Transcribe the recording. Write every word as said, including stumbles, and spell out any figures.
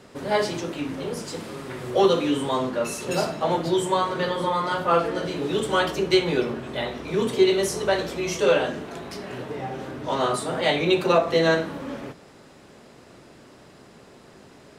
Her şeyi çok iyi bildiğimiz için. O da bir uzmanlık aslında. Ama bu uzmanlığı ben o zamanlar farkında değilim. Youth marketing demiyorum. Yani youth kelimesini ben iki bin üçte öğrendim. Ondan sonra yani Uniclub denen